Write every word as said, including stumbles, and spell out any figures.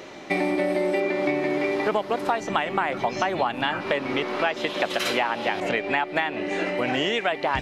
ระบบรถไฟสมัยใหม่ของไต้หวันนั้นเป็นมิตรใกล้ชิดกับจักรยานอย่างสนิทแนบแน่นวันนี้รายการ